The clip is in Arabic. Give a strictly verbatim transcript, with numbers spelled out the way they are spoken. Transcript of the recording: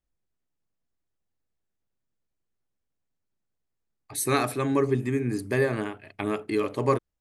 اصل انا افلام مارفل دي بالنسبه لي انا انا يعتبر